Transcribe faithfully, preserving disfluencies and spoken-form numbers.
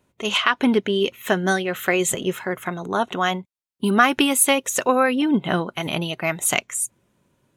they happen to be a familiar phrase that you've heard from a loved one, you might be a six or you know an Enneagram six.